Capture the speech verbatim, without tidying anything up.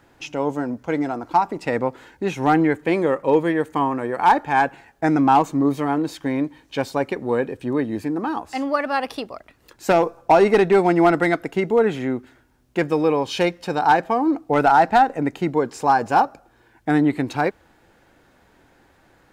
over and putting it on the coffee table, you just run your finger over your phone or your iPad and the mouse moves around the screen just like it would if you were using the mouse. And what about a keyboard? So all you got to do when you want to bring up the keyboard is you give the little shake to the iPhone or the iPad and the keyboard slides up and then you can type.